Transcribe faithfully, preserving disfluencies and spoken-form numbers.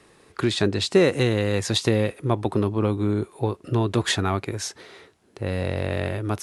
クリスチャンでして、えー、そして、まあ、僕のブログをの読者なわけです。で、まあ、